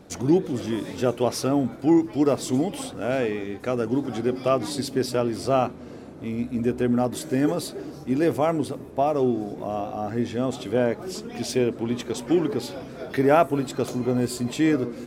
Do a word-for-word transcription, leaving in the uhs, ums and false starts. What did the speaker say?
Os grupos de, de atuação por, por assuntos, né, e cada grupo de deputados se especializar em, em determinados temas e levarmos para o, a, a região, se tiver que ser políticas públicas, criar políticas públicas nesse sentido.